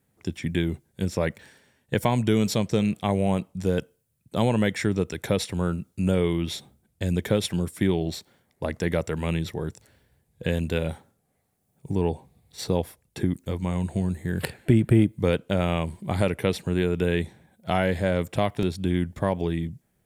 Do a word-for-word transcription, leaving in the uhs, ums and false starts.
that you do. It's like, if I'm doing something, I want that, I want to make sure that the customer knows and the customer feels like they got their money's worth. And uh, a little self toot of my own horn here. Beep, beep. But um, I had a customer the other day. I have talked to this dude probably